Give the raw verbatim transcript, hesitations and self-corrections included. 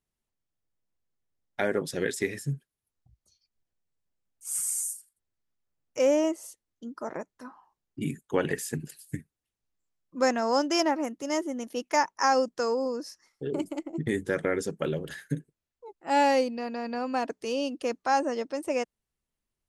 A ver, vamos a ver si es ese. S- Es incorrecto. ¿Y cuál es? Bueno, bondi en Argentina significa autobús. Eh, Está rara esa palabra. Ay, no, no, no, Martín, ¿qué pasa? Yo pensé que